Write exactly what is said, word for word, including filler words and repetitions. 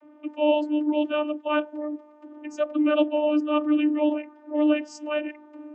The balls will roll down the platform, except the metal ball is not really rolling, more like sliding.